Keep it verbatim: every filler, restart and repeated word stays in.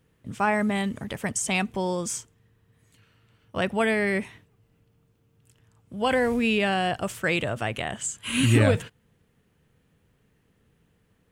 environment or different samples? Like, what are what are we uh, afraid of, I guess? Yeah. With